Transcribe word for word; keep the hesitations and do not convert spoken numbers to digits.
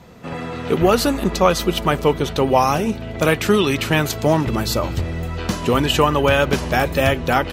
It wasn't until I switched my focus to why that I truly transformed myself. Join the show on the web at that dag dot